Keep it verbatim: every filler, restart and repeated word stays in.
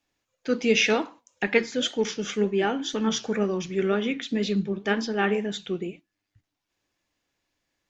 Tot i això, aquests dos cursos fluvials són els corredors biològics més importants a l'àrea d'estudi.